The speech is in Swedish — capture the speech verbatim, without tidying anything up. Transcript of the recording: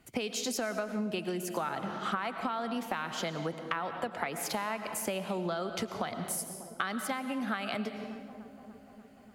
Paige DeSorbo from Giggly Squad. High quality fashion without the price tag. Say hello to Quince. I'm snagging high-end...